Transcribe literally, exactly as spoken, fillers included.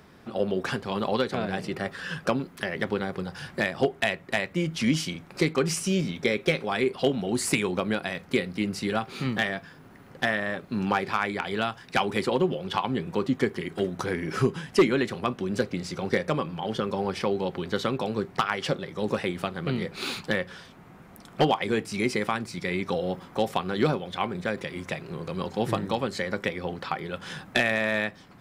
我冇跟台灣，我都係尋日第一次聽。咁誒一般啦，一般啦。誒好誒誒啲主持即係嗰啲司儀嘅 get 位好唔好笑咁樣？誒見仁見智啦。誒誒唔係太曳啦。尤其是我覺得黃慘瑩嗰啲 get 幾 OK 即係如果你從翻本質件事講，其實今日唔係好想講個 show 個本質，想講佢帶出嚟嗰個氣氛係乜嘢？誒、嗯。我懷疑佢自己寫翻自己嗰份啦。如果係黃慘瑩真係幾勁喎，咁樣嗰份嗰、嗯、份寫得幾好睇啦。誒、呃。